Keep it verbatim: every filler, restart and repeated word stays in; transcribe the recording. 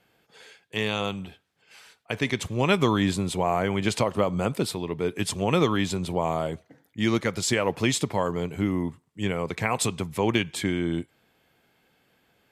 And I think it's one of the reasons why, and we just talked about Memphis a little bit, it's one of the reasons why you look at the Seattle Police Department, who, you know, the council devoted to